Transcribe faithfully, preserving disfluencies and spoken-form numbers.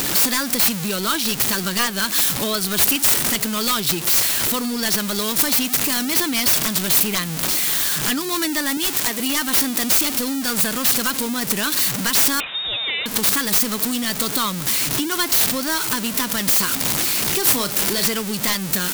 Serà el teixit biològic, tal vegada, o els vestits tecnològics, fórmules amb valor afegit que, a més a més, ens vestiran. En un moment de la nit, Adrià va sentenciar que un dels errors que va cometre va ser acostar la seva cuina a tothom i no vaig poder evitar pensar: què fot la zero vuitanta